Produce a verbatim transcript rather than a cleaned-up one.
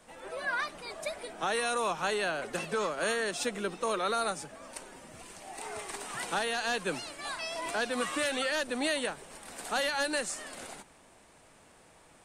هيا روح، هيا دحدوع، ايه شقلب طول على راسك. هيا ادم، ادم الثاني، ادم يا هيا انس.